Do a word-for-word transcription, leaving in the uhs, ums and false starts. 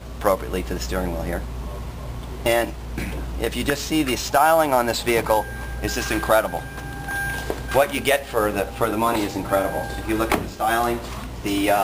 appropriately to the steering wheel here. And if you just see the styling on this vehicle, it's just incredible. What you get for the for the money is incredible. If you look at the styling, the uh,